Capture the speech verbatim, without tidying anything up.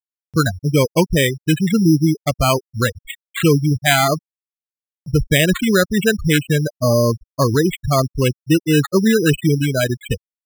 for now. They go, okay, this is a movie about race. So you have the fantasy representation of a race conflict that is a real issue in the United States.